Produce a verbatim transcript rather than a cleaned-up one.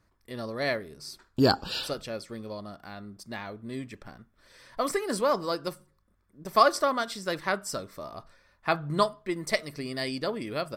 in other areas. Yeah. Such as Ring of Honor and now New Japan. I was thinking as well, like the the five-star matches they've had so far have not been technically in A E W, have they?